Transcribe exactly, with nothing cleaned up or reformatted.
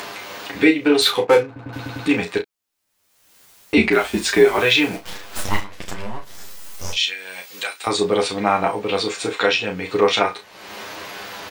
byť byl schopen limity i grafického režimu, že data zobrazovaná na obrazovce v každém mikrořádku